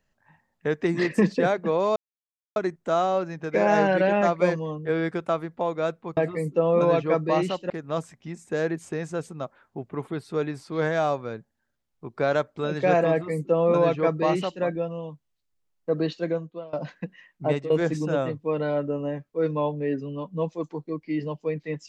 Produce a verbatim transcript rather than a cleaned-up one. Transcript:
Eu terminei de assistir agora e tal, entendeu? Aí eu vi que eu tava, Caraca, mano. eu vi que eu tava empolgado porque tu- Então eu quando o jogo acabei passa, estra... porque, nossa, que série sensacional. O professor ali surreal, velho. O cara planejou todos Caraca, os, então eu planejou acabei passo a passo. estragando, acabei estragando tua, a Minha tua segunda diversão. temporada, né? Foi mal mesmo. Não, não foi porque eu quis, não foi intencional.